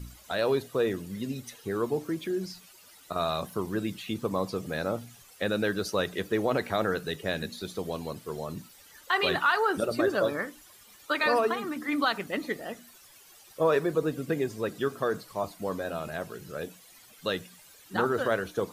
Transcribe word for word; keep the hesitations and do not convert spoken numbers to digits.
I always play really terrible creatures uh, for really cheap amounts of mana, and then they're just like, if they want to counter it, they can. It's just a one one for one. I mean, like, I was too though, Eric. Like I was oh, playing you... the green black adventure deck. Oh, I mean, but like the thing is, like your cards cost more mana on average, right? Like Not Murderous the... Rider still